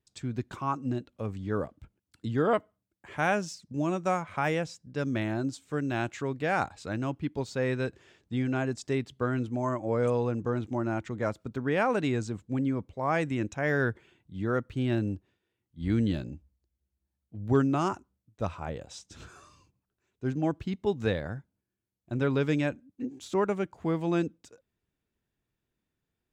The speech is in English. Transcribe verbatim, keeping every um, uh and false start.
to the continent of Europe. Europe has one of the highest demands for natural gas. I know people say that the United States burns more oil and burns more natural gas, but the reality is if when you apply the entire European Union, we're not the highest. There's more people there, and they're living at sort of equivalent